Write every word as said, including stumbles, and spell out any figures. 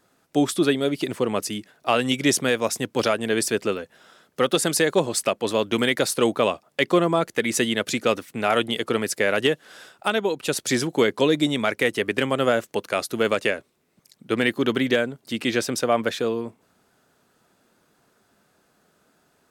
Spoustu zajímavých informací, ale nikdy jsme je vlastně pořádně nevysvětlili. Proto jsem si jako hosta pozval Dominika Stroukala, ekonoma, který sedí například v Národní ekonomické radě, anebo občas přizvukuje kolegyni Markétě Bidrmanové v podcastu Ve vatě. Dominiku, dobrý den, díky, že jsem se vám vešel.